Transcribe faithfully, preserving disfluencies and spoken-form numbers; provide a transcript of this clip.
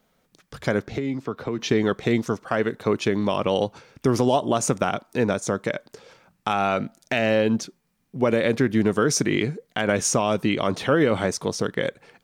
kind of paying for coaching or paying for private coaching model, there was a lot less of that in that circuit. Um, and when I entered university and I saw the Ontario high school circuit,